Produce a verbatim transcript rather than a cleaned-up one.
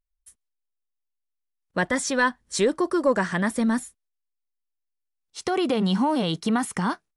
私は中国語が話せます。一人で日本へ行きますか？